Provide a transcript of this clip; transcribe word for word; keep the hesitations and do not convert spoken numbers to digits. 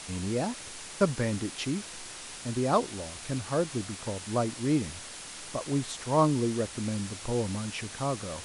ENIAC, the Bandit Chief, and the Outlaw can hardly be called light reading, but we strongly recommend the poem on Chicago.